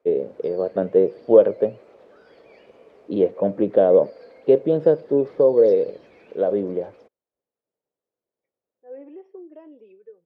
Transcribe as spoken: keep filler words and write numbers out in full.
eh, es bastante fuerte y es complicado. ¿Qué piensas tú sobre la Biblia? La Biblia es un gran libro.